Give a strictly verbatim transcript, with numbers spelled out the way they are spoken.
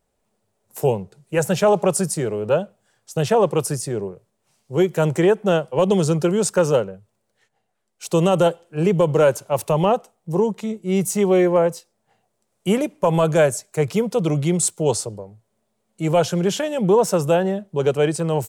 фонд. Я сначала процитирую, да? Сначала процитирую. Вы конкретно в одном из интервью сказали, что надо либо брать автомат в руки и идти воевать, или помогать каким-то другим способом. И вашим решением было создание благотворительного